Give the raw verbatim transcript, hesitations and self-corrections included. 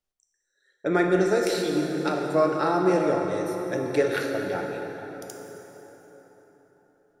Y mae mynyddoedd Llŷn, Arfon a Meirionnydd yn gylch amdani.